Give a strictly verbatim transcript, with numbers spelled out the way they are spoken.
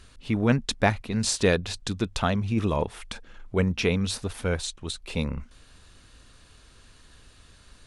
He went back instead to the time he loved, when James the First was king.